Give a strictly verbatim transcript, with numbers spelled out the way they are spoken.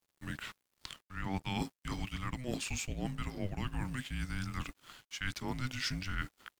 Rüyada Yahudilere mahsus olan bir aura görmek iyi değildir. Şeytani düşünceye